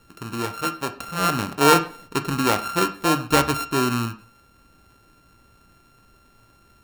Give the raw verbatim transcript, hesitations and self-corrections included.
It can be a hurtful comment, or it can be a hurtful, devastating